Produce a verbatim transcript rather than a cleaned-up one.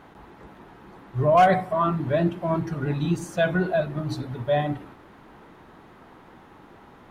Roy Khan went on to release several albums with the band.